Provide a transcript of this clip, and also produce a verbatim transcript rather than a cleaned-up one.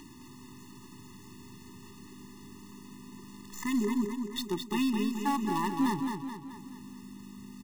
Салют, чтоб появиться обратно.